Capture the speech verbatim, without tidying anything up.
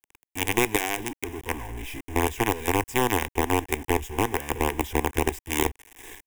legali ed economici. In nessuna delle nazioni attualmente in corso una guerra vi sono carestie.